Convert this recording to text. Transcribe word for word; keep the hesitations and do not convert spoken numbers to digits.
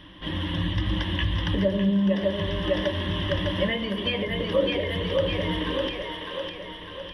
Sudah meninggal, sudah meninggal. Ada di sini, ada di sini, ada di sini, ada di sini.